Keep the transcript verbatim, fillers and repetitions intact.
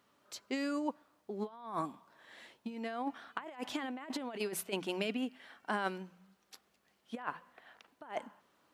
too long. You know, I, I can't imagine what he was thinking. Maybe, um, yeah, but